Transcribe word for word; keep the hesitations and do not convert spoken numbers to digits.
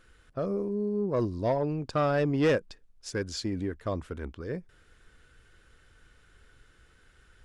"Oh, a long time yet," said Celia confidently.